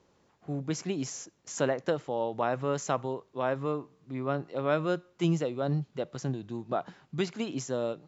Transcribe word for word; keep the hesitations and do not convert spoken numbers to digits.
who basically is selected for whatever sabo whatever we want whatever things that we want that person to do but basically is a